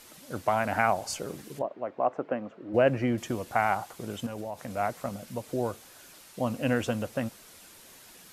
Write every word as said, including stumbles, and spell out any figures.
or buying a house, or like lots of things wedge you to a path where there's no walking back from it before one enters into things